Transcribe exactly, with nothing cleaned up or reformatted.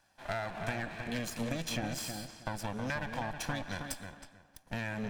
uh, they used leeches as a medical treatment. And